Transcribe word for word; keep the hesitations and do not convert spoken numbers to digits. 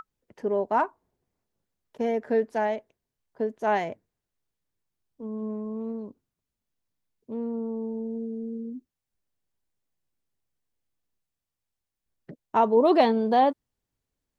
들어가? 개 글자에, 글자에, 음, 음, 아, 모르겠는데.